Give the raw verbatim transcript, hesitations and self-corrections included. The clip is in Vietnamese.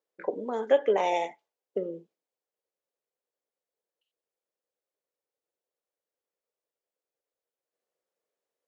cũng, ơ, rất là ừm.